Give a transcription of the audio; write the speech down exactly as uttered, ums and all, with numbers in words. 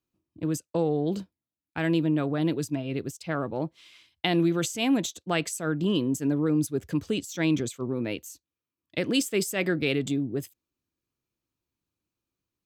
It was old. I don't even know when it was made. It was terrible. And we were sandwiched like sardines in the rooms with complete strangers for roommates. At least they segregated you with